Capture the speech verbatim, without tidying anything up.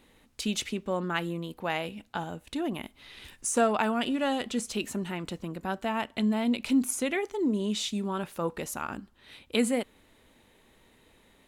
teach people my unique way of doing it. So I want you to just take some time to think about that and then consider the niche you want to focus on. Is it